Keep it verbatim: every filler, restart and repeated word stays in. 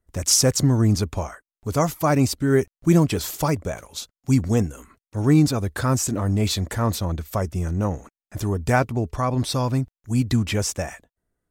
that sets Marines apart. With our fighting spirit, we don't just fight battles, we win them. Marines are the constant our nation counts on to fight the unknown. And through adaptable problem solving, we do just that.